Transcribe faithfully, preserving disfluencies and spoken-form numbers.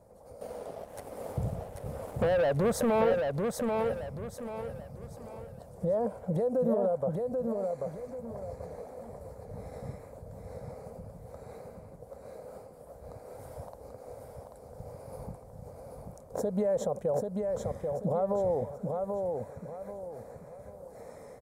Voilà, doucement, voilà, doucement, voilà, doucement, doucement. Viens, viens de nous là-bas, viens de nous là-bas. C'est bien, champion, c'est bien, champion. Bravo, bravo, bravo.